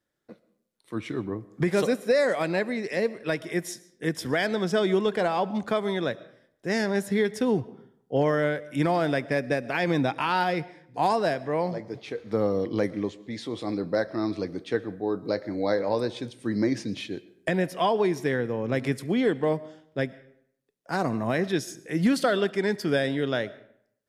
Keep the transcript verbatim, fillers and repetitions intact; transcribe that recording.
For sure, bro. Because so, it's there on every, every, like it's it's random as hell. You look at an album cover and you're like, damn, it's here too. Or, you know, and like that that diamond, the eye, all that, bro. Like the, che- the like los pisos on their backgrounds, like the checkerboard, black and white, all that shit's Freemason shit. And it's always there, though. Like, it's weird, bro. Like, I don't know. It just, you start looking into that and you're like,